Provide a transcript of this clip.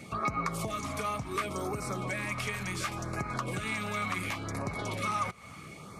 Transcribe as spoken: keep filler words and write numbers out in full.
Fucked up liver with some bad kidneys. Lean with me. Pop.